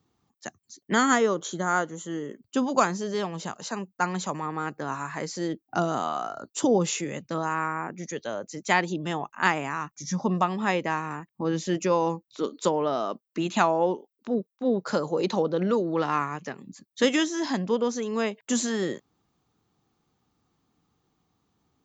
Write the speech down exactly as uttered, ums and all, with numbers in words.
这样子。然后还有其他的就是就不管是这种小像当小妈妈的啊，还是呃辍学的啊，就觉得家里没有爱啊，就去混帮派的啊，或者是就走走了一条不不可回头的路啦，这样子。所以就是很多都是因为就是